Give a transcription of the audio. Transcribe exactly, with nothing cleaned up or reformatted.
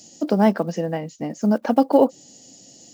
ことないかもしれないですね。そのタバコを